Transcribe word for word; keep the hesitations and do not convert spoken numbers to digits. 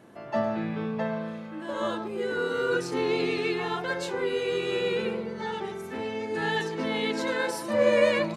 The beauty of a tree, let it speak, let nature speak.